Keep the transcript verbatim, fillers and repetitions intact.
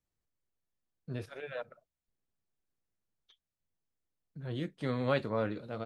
で、それなんか、なんかユッキもうまいとこあるよ。だか